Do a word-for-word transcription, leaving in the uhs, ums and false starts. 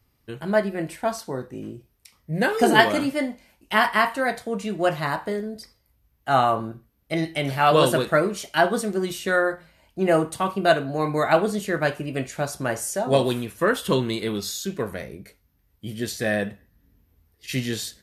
I'm not even trustworthy. No. Because I could even... A- after I told you what happened, um, and, and how I well, was approached, wait. I wasn't really sure... You know, talking about it more and more, I wasn't sure if I could even trust myself. Well, when you first told me, it was super vague. You just said, she just